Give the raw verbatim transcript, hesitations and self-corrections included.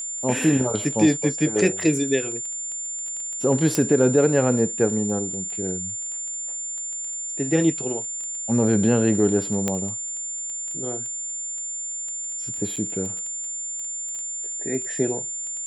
En finale, je pense. T'étais, Parce t'étais très, que... très énervé. En plus, c'était la dernière année de terminale, donc euh, C'était le dernier tournoi. on avait bien rigolé à ce moment-là. Ouais, C'était super. c'était excellent.